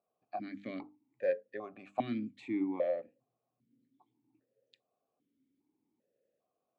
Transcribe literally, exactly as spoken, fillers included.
and I thought that it would be fun to uh,